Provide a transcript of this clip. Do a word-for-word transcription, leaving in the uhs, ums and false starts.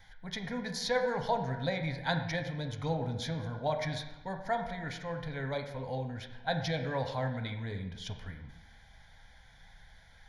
which included several hundred ladies' and gentlemen's gold and silver watches, were promptly restored to their rightful owners, and general harmony reigned supreme.